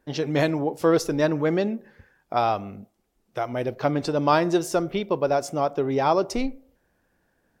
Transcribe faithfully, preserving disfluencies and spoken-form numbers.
ancient men first and then women. Um, that might have come into the minds of some people, but that's not the reality.